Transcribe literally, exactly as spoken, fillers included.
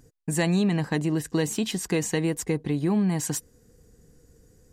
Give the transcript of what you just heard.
За ними находилась классическая советская приемная со